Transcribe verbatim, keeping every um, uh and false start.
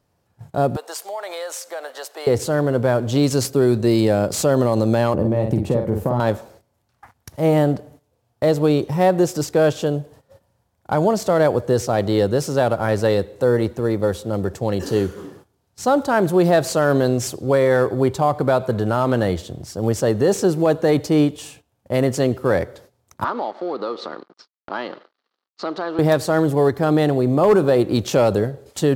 Uh, but this morning is going to just be a sermon about Jesus through the uh, Sermon on the Mount in Matthew chapter five. And as we have this discussion, I want to start out with this idea. This is out of Isaiah thirty-three, verse number twenty-two. Sometimes we have sermons where we talk about the denominations, and we say, this is what they teach, and it's incorrect. I'm all for those sermons. I am. Sometimes we have sermons where we come in and we motivate each other to